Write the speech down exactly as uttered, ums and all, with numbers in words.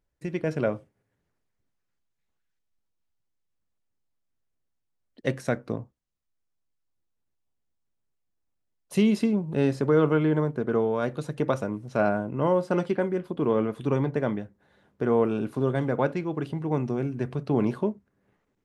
específica de ese lado. Exacto. Sí, sí, eh, se puede volver libremente, pero hay cosas que pasan. O sea, no, o sea, no es que cambie el futuro, el futuro obviamente cambia. Pero el futuro cambia acuático, por ejemplo, cuando él después tuvo un hijo.